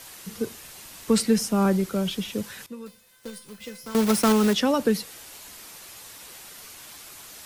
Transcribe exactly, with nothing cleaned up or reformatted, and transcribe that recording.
т после садика аж еще. Ну вот, то есть вообще с самого самого начала, то есть